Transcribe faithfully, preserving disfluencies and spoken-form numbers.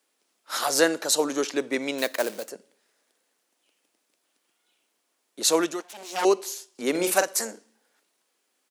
ሐዘን ከሰው ልጆች ልብ የሚነቀልበትን የሰው ልጆችን ሕይወት የሚፈትን